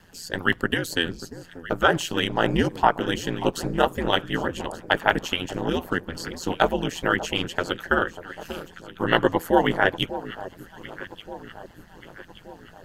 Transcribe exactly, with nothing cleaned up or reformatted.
and reproduces, eventually my new population looks nothing like the original. I've had a change in allele frequency, so evolutionary change has occurred. Remember, before we had equal